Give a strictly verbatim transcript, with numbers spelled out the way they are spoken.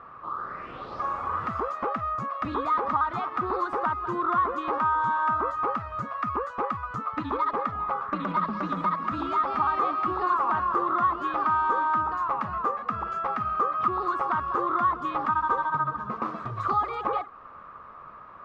पिया घरे खुश तू रही हा पिया पिया पिया पिया घरे खुश तू रही हा खुश तू रही हा छोड़ी के